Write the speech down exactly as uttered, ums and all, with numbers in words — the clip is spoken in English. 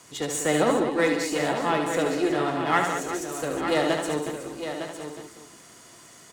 just say, oh, great, yeah, hi, so, you know, I'm a narcissist, so, yeah, let's open, yeah, let's open.